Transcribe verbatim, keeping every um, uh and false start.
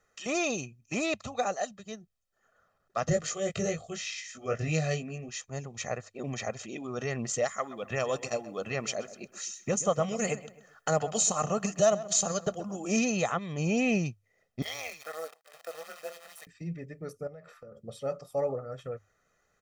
ليه ليه بتوجع القلب كده؟ بعدها بشويه كده يخش يوريها يمين وشمال ومش عارف ايه ومش عارف ايه، ويوريها المساحه ويوريها وجهها ويوريها مش عارف ايه. يا اسطى ده مرعب. انا ببص على الراجل ده، انا ببص على الواد ده بقول له ايه يا عم ايه؟ ايه؟ انت الراجل انت الراجل ده اللي نفسك فيه بيديك ويستناك في مشروع التخرج ولا حاجه شويه؟